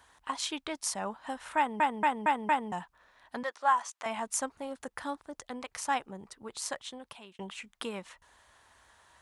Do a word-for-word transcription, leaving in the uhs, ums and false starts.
As she did so, her friend, friend, friend, friend, friend, and at last they had something of the comfort and excitement which such an occasion should give.